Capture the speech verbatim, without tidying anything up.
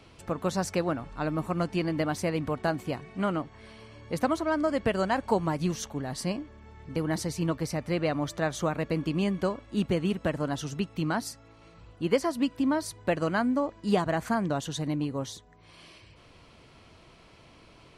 por cosas que, bueno, a lo mejor no tienen demasiada importancia. No, no. Estamos hablando de perdonar con mayúsculas, ¿eh? De un asesino que se atreve a mostrar su arrepentimiento y pedir perdón a sus víctimas, y de esas víctimas perdonando y abrazando a sus enemigos.